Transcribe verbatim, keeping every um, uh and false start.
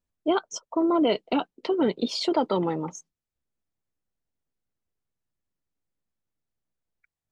いや、そこまで、いや、多分一緒だと思います。